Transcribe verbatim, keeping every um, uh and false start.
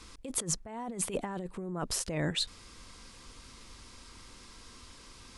It's as bad as the attic room upstairs.